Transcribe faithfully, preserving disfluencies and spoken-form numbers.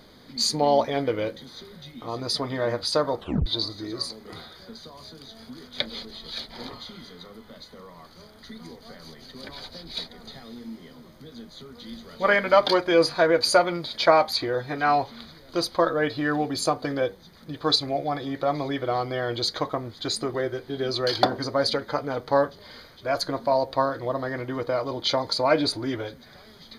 small end of it. On this one here, I have several packages of these. The sauces rich and delicious, and the cheeses are the best there are. Treat your family to an authentic Italian meal. Visit Sir G's restaurant. What I ended up with is I have seven chops here, and now this part right here will be something that the person won't want to eat, but I'm going to leave it on there and just cook them just the way that it is right here, because if I start cutting that apart, that's going to fall apart, and what am I going to do with that little chunk? So I just leave it.